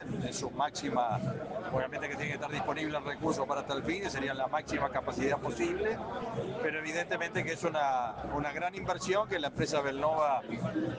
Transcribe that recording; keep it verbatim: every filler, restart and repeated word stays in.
en su máxima, obviamente que tiene que estar disponible el recurso para tal fin, sería la máxima capacidad posible, pero evidentemente que es una, una gran inversión que la empresa Belnova